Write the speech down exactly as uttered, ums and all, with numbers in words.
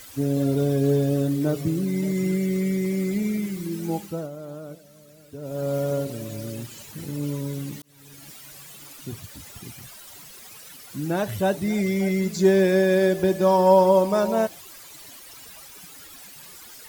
Nabi Muqaddar'sun نه خدیجه به دامن